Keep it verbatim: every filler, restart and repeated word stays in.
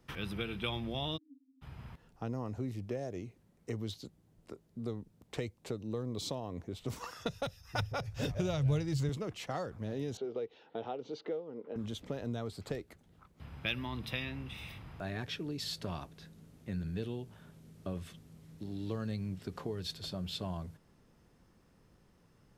There's a bit of Don Juan. I know, and Who's Your Daddy? It was the, the, the take to learn the song. Is to what are these? There's no chart, man. It's like, how does this go? And, and just play, and that was the take. Ben Montange. I actually stopped in the middle of learning the chords to some song.